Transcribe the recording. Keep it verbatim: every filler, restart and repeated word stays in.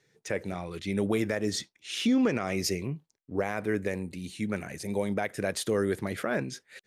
technology in a way that is humanizing rather than dehumanizing. Going back to that story with my friends,